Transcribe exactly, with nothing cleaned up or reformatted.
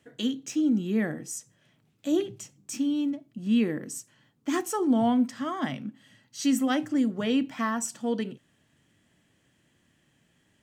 eighteen years. eighteen years. That's a long time. She's likely way past holding